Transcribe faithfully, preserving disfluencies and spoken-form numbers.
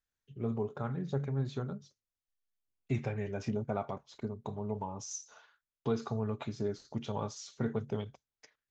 los volcanes, ya que mencionas, y también las Islas Galápagos, que son como lo más, pues como lo que se escucha más frecuentemente.